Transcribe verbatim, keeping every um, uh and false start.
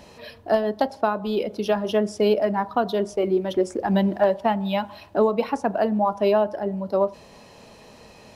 تدفع باتجاه جلسة انعقاد جلسة لمجلس الأمن ثانية، وبحسب المعطيات المتوفرة